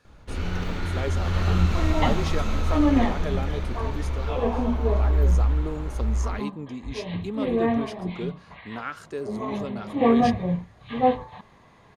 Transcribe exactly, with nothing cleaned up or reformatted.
Fleißarbeit. Weil ich ja einfach eine lange, lange To-Do-Liste habe, eine lange Sammlung von Seiten, die ich immer wieder durchgucke, nach der Suche nach Neuigkeiten.